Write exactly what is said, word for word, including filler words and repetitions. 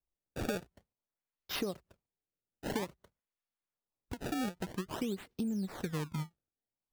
Черт! Черт! Почему это случилось именно сегодня?